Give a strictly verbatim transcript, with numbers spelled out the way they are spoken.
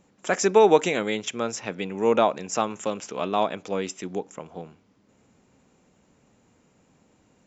flexible working arrangements have been rolled out in some firms to allow employees to work from home